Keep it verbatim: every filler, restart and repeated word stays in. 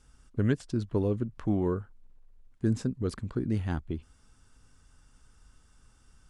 Amidst his beloved poor, Vincent was completely happy.